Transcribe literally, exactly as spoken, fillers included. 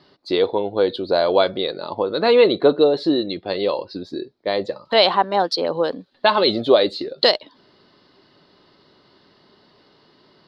结婚会住在外面啊，或者但因为你哥哥是女朋友，是不是？刚才讲对，还没有结婚，但他们已经住在一起了。对。